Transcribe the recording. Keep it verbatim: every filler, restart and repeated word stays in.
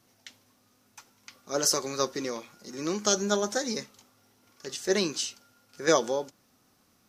Olha só como tá o pneu, ó. Ele não tá dentro da lataria. Tá diferente. Quer ver, ó? Vou